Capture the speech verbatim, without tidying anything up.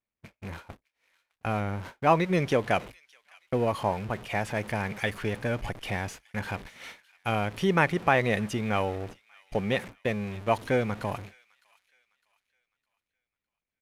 นะครับเอ่อเล่านิดนึงเกี่ยวกับตัวของพอดแคสต์รายการ iCreator Podcast นะครับเอ่อที่มาที่ไปเนี่ยจริงๆเราผมเนี่ยเป็นบล็อกเกอร์มาก่อน